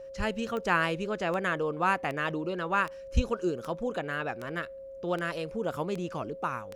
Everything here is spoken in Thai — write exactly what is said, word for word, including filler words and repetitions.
ใช่พี่เข้าใจพี่เข้าใจว่านาโดนว่าแต่นาดูด้วยนะว่าที่คนอื่นเขาพูดกับนาแบบนั้นอะตัวนาเองพูดกับเขาไม่ดีก่อนหรือเปล่า